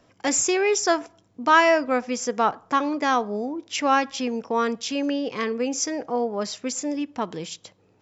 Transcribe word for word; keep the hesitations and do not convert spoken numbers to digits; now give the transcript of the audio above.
a series of biographies about Tang Da Wu, Chua Gim Guan Jimmy and Winston Oh was recently published